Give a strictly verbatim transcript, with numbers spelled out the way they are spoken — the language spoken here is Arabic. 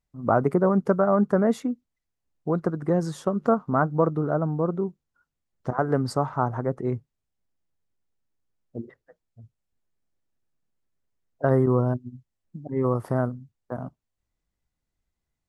بعد كده وانت بقى وانت ماشي، وانت بتجهز الشنطة معاك برضو القلم برضو، تعلم صح على الحاجات ايه اللي- ايوه، ايوه فعلا فعلا.